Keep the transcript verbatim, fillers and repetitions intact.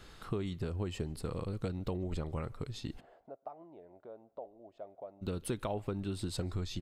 刻意的会选择跟动物相关的科系。那当年跟动物相关的最高分就是生科系，